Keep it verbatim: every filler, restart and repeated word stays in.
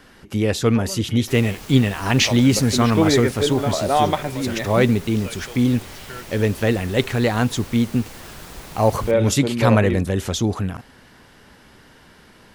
Die soll man sich nicht ihnen, ihnen anschließen, sondern man soll versuchen, sie zu zerstreuen, mit ihnen zu spielen, eventuell ein Leckerli anzubieten. Auch Musik kann man eventuell versuchen.